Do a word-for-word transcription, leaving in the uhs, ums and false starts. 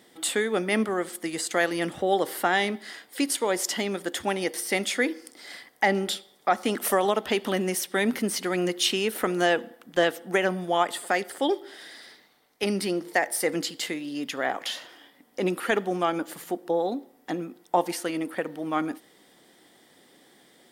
Two, a member of the Australian Hall of Fame, Fitzroy's team of the twentieth century, and I think for a lot of people in this room, considering the cheer from the, the red and white faithful, ending that seventy-two-year drought. An incredible moment for football and obviously an incredible moment